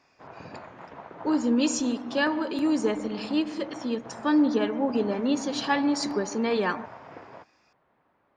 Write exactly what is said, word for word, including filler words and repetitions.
Udem-is yekkaw, yuza-t lḥif, t-yeṭṭfen gar wuglan-is acḥal n iseggasen aya.